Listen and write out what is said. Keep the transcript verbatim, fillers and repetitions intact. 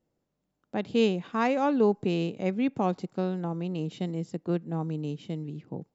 But hey, high or low pay, every political nomination is a good nomination, we hope.